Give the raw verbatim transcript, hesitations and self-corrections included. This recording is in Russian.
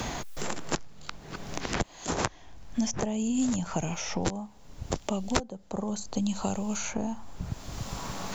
настроение хорошо погода просто нехорошая